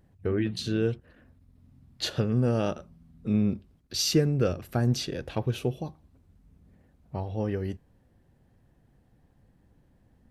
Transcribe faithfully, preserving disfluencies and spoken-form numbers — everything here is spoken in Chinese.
有一只成了嗯仙的番茄，它会说话。然后有一